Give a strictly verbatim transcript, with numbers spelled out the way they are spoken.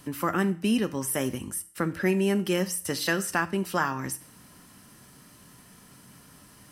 for unbeatable savings, from premium gifts to show-stopping flowers.